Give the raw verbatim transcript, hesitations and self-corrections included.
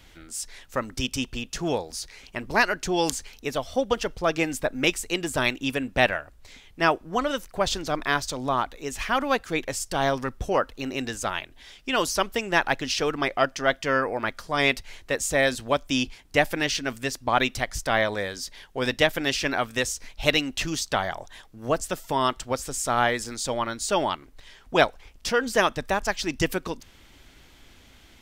from D T P Tools. And Blattner Tools is a whole bunch of plugins that makes InDesign even better. Now, one of the questions I'm asked a lot is, how do I create a style report in InDesign? You know, something that I could show to my art director or my client that says what the definition of this body text style is, or the definition of this heading two style. What's the font, what's the size, and so on and so on. Well, it turns out that that's actually difficult